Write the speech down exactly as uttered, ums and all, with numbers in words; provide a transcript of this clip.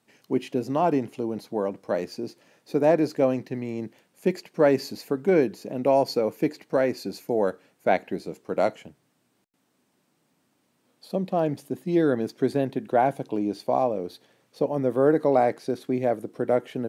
which does not influence world prices. So that is going to mean fixed prices for goods and also fixed prices for factors of production. Sometimes the theorem is presented graphically as follows. So on the vertical axis we have the production